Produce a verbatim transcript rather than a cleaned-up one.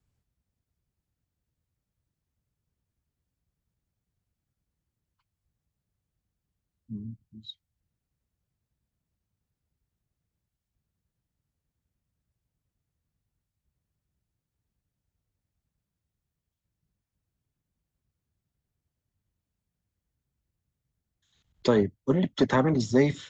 طيب قول لي بتتعامل ازاي